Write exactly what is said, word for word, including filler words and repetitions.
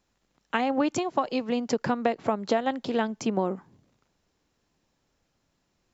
I am waiting for Evelyn to come back from Jalan Kilang Timor